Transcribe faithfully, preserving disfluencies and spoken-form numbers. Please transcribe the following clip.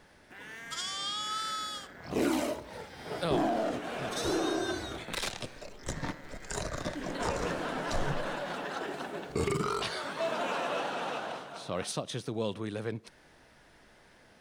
Oh. Sorry, such is the world we live in.